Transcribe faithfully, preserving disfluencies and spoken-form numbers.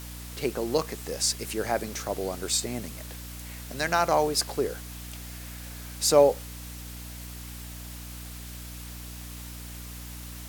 take a look at this if you're having trouble understanding it. And they're not always clear. So